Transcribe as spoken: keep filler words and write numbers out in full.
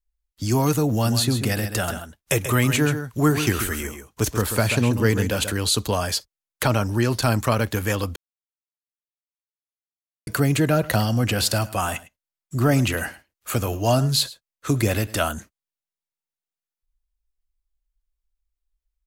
You're the ones who get it done. At Grainger, we're here for you with professional-grade industrial supplies. Count on real-time product availability at Grainger dot com or just stop by. Grainger, for the ones who get it done.